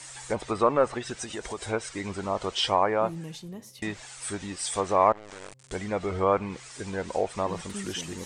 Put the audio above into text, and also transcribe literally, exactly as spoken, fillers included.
Ganz besonders richtet sich ihr Protest gegen Senator Czaja, die für das Versagen der Berliner Behörden in der Aufnahme von Flüchtlingen